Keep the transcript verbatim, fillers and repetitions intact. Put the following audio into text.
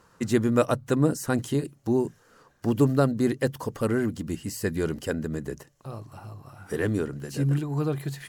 cebime attı mı sanki bu budumdan bir et koparır gibi hissediyorum kendimi dedi. Allah Allah. Veremiyorum dedi. Cimrilik o kadar kötü bir